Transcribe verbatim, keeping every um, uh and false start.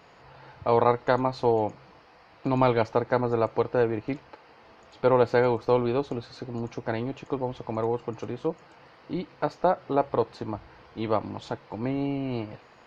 ahorrar camas o no malgastar camas de la puerta de Virgil. Espero les haya gustado el video, se les hace con mucho cariño, chicos. Vamos a comer huevos con chorizo y hasta la próxima. Y vamos a comer.